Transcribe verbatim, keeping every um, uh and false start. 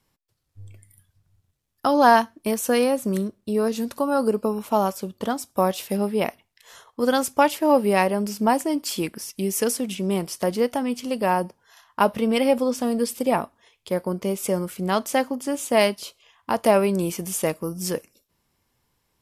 Olá, eu sou a Yasmin e hoje, junto com o meu grupo, eu vou falar sobre transporte ferroviário. O transporte ferroviário é um dos mais antigos e o seu surgimento está diretamente ligado à primeira Revolução Industrial, que aconteceu no final do século dezessete até o início do século dezoito.